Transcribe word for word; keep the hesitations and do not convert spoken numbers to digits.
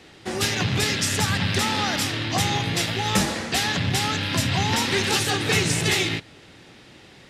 Because of beastie.